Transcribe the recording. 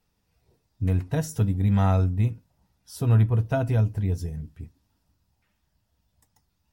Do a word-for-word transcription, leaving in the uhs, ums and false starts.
Nel testo di Grimaldi sono riportati altri esempi.